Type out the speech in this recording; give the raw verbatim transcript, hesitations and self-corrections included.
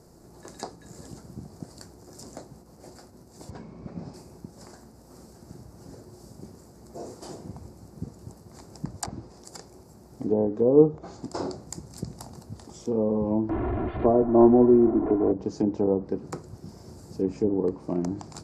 There it goes. So start normally because I just interrupted. So it should work fine.